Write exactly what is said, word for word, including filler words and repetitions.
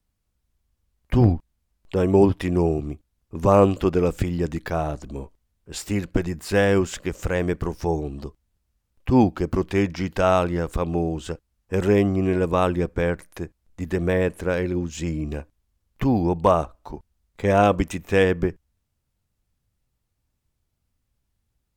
Tu, dai molti nomi, vanto della figlia di Cadmo, stirpe di Zeus che freme profondo, tu che proteggi Italia famosa e regni nelle valli aperte di Demetra e Leusina, tu, o Bacco, che abiti Tebe,